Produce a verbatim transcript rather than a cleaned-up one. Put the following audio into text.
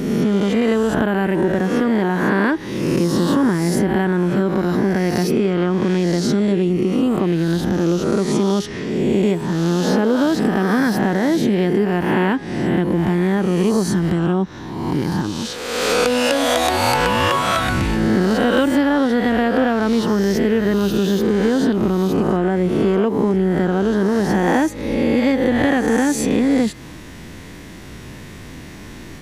cinco mil euros para la recuperación de la zona, que se suma a ese plan anunciado por la Junta de Castilla y León con una inversión de veinticinco millones para los próximos diez años. Saludos, ¿qué tal? Buenas tardes, soy Beatriz García, me acompaña Rodrigo San Pedro. Comenzamos. Tenemos catorce grados de temperatura ahora mismo en el exterior de nuestros estudios. El pronóstico habla de cielo con intervalos de nubes altas y de temperaturas en